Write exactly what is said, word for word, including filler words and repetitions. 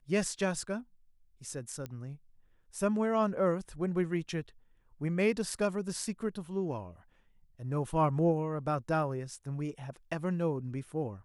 Yes, Jaska, he said suddenly. Somewhere on Earth, when we reach it, we may discover the secret of Luar, and know far more about Dalius than we have ever known before.